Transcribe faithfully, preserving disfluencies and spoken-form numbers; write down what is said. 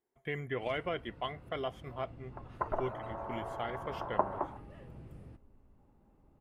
Nachdem die Räuber die Bank verlassen hatten, wurde die Polizei verständigt.